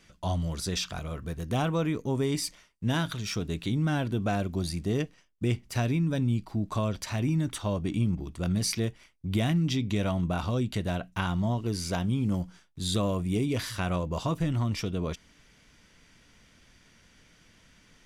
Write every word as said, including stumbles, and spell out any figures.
آمرزش قرار بده. درباره اویس نقل شده که این مرد برگزیده بهترین و نیکوکارترین تابعین بود و مثل گنج گرانبهایی که در اعماق زمین و زاویه خرابه ها پنهان شده باشه